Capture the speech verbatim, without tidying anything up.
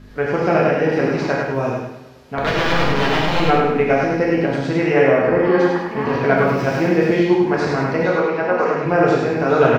refuerza la tendencia autista actual. La próxima complicación técnica en su serie diaria de precios, mientras que la cotización de Facebook se mantenga cotizando por encima de los setenta dólares.